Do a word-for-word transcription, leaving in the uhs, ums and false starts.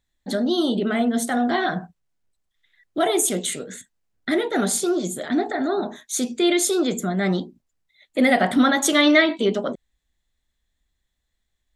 女にリマインドしたのが、What is your truth? あなたの真実、あなたの知っている真実は何ってね、だから友達がいないっていうところで